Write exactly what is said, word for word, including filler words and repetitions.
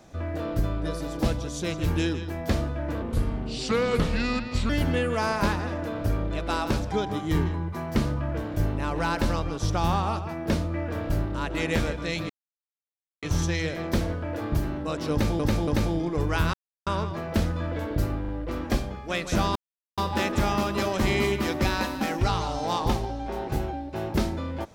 This is what you said you do. Said you'd treat me right if I was good to you. Now right from the start, I did everything you said, but you fool, fool, fool around. When something turn your head, you got me wrong.